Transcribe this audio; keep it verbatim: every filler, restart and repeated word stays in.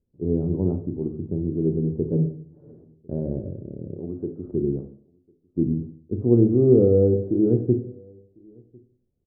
Et un grand merci pour le soutien que vous avez donné cette année. Euh, on vous souhaite tous le meilleur. Et pour les vœux, euh, respectez